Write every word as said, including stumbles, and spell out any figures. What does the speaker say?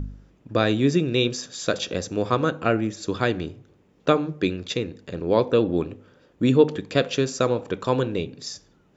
By using Names such as Mohammad Arif Suhaimi, Thum Ping Tjin and Walter Woon, We Hope to capture Some of The Common Names